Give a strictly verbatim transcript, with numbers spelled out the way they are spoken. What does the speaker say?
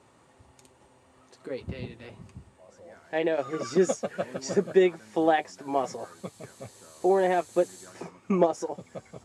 It's a great day today. I know, it's just, just a big flexed muscle. Four and a half foot muscle.